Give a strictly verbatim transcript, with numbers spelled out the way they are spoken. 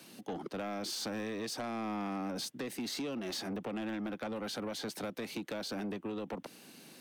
Tras eh, esas decisiones de poner en el mercado reservas estratégicas de crudo por